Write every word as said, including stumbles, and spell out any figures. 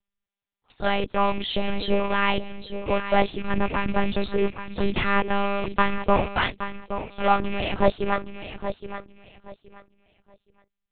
最终选出来我最喜欢的版本就是其他的版本，希望你们也会喜欢，你们也会喜欢，你们也会喜欢。